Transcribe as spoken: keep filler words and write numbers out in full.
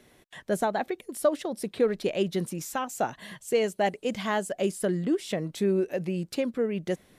The South African Social Security Agency, SASSA, says that it has a solution to the temporary dis-